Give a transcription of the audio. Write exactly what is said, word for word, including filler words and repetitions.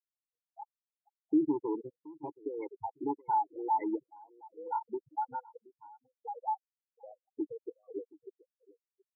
ที่ผู้สูงชัดเจนครับลูกค้าหลายหลายหลายลูกค้าหลายลูกค้าหลายหลายที่จะเจอ